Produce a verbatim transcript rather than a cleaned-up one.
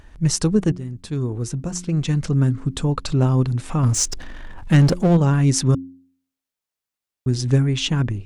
Mister Witherdon, too, was a bustling gentleman who talked loud and fast, and all eyes were was very shabby.